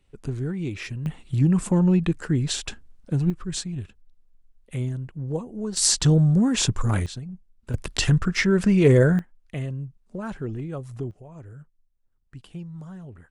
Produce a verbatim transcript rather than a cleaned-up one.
The variation uniformly decreased as we proceeded. And what was still more surprising, that the temperature of the air and latterly of the water became milder.